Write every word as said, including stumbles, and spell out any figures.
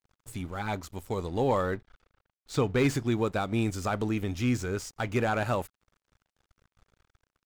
filthy rags before the Lord. So basically what that means is I believe in Jesus. I get out of hell.